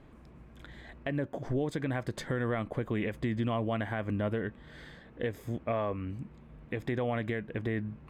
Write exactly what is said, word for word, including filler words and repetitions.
And the quotes are going to have to turn around quickly if they do not want to have another, if um, if they don't want to get, if they